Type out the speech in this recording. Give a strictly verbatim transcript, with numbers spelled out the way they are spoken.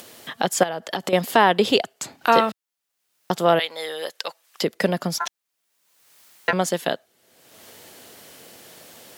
Att, så här, att, att det är en färdighet. Ja. Typ, att vara i nuet och typ kunna koncentrera sig för att